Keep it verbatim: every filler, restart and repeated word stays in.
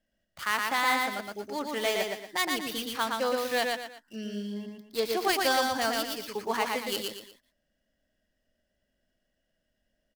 爬山什么徒步之类的，那你平常就是嗯也是会跟朋友一起徒步，还是你